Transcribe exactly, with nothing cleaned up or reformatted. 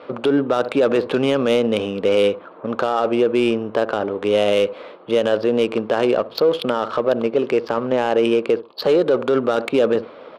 अब्दुल बाकी अब इस दुनिया में नहीं रहे, उनका अभी अभी इंतकाल हो गया है। यह नाज़रीन एक इंतहाई अफसोसनाक खबर निकल के सामने आ रही है कि सैयद अब्दुल बाकी अब